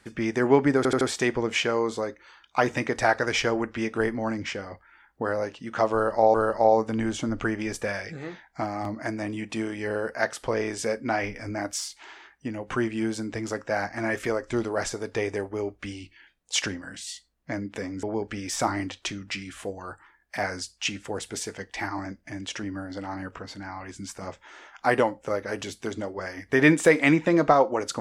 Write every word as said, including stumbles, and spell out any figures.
be. There will be those, those staple of shows like I think Attack of the Show would be a great morning show where like you cover all all of the news from the previous day, mm-hmm. um, and then you do your X plays at night, and that's you know previews and things like that. And I feel like through the rest of the day there will be streamers and things will be signed to G four as G four specific talent and streamers and on-air personalities and stuff. I don't feel like I just there's no way they didn't say anything about what it's going.